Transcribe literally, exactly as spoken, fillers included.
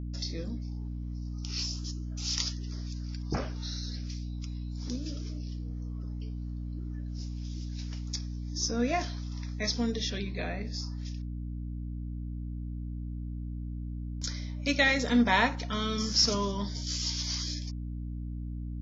two. So yeah, I just wanted to show you guys. Hey guys, I'm back. Um, so